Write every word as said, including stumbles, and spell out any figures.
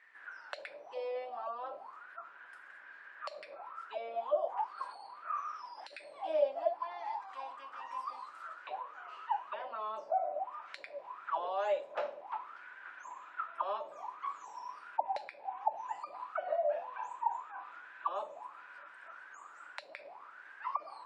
เก่งมากเก่งลูกเก่งมากเก่งเก่งเก่งเก่งแม่มากคอยออกออก